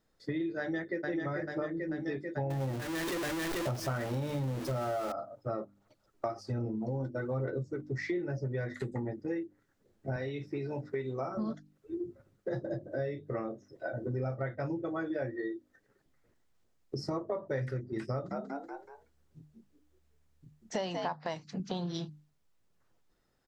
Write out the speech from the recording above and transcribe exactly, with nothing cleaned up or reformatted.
Fiz, aí me aquetei mais, sabe, não teve como tá saindo, tá, tá passeando muito. Agora eu fui pro Chile nessa viagem que eu comentei, aí fiz um filho lá, uhum. Aí pronto. De lá pra cá nunca mais viajei. Só pra perto aqui, sabe? Sei, tá perto, entendi.